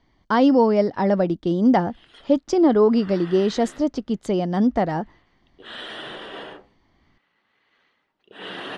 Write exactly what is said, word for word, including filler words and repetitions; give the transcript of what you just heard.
IOL ಅಳವಡಿಕೆಯಿಂದ ಹೆಚ್ಚಿನ ರೋಗಿಗಳಿಗೆ ಶಸ್ತ್ರಚಿಕಿತ್ಸೆಯ ನಂತರ